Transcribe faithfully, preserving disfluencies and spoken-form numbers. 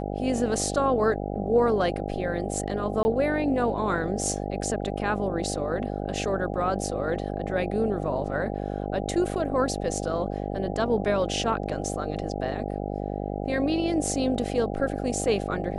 He is of a stalwart, warlike appearance, and although wearing no arms, except a cavalry sword, a shorter broadsword, a dragoon revolver, a two-foot horse pistol, and a double-barreled shotgun slung at his back, the Armenians seemed to feel perfectly safe under